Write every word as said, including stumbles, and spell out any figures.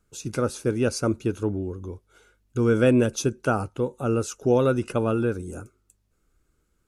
si trasferì a San Pietroburgo, dove venne accettato alla scuola di cavalleria.